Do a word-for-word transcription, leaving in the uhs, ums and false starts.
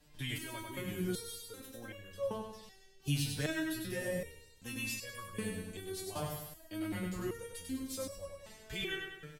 Do you feel like we do this at forty years old? He's better today than he's ever been in his life, and I'm going to prove that to you at some point. Peter